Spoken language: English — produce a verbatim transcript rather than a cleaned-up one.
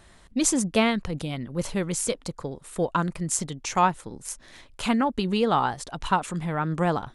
Missus Gamp again, with her receptacle for unconsidered trifles, cannot be realised apart from her umbrella.